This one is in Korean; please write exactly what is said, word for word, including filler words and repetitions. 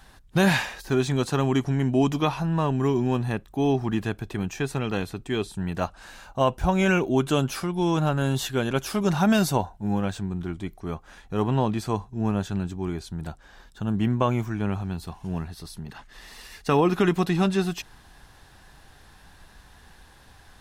네, 들으신 것처럼 우리 국민 모두가 한마음으로 응원했고 우리 대표팀은 최선을 다해서 뛰었습니다. 어, 평일 오전 출근하는 시간이라 출근하면서 응원하신 분들도 있고요. 여러분은 어디서 응원하셨는지 모르겠습니다. 저는 민방위 훈련을 하면서 응원을 했었습니다. 자, 월드컵 리포트 현지에서